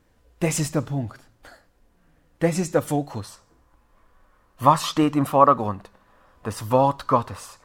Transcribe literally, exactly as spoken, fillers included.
Das ist der Punkt. Das ist der Fokus. Was steht im Vordergrund? Das Wort Gottes.